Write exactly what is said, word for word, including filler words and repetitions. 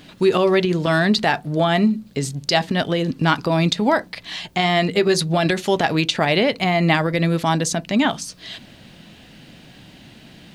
We already learned that one is definitely not going to work. And it was wonderful that we tried it, and now we're going to move on to something else.